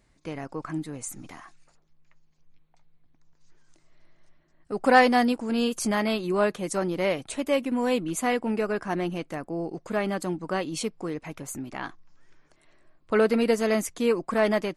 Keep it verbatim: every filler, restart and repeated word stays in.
때라고 강조했습니다. 우크라이나 군이 지난해 이월 개전 이래 최대 규모의 미사일 공격을 감행했다고 우크라이나 정부가 이십구일 밝혔습니다. 볼로디미르 젤렌스키 우크라이나 대통령이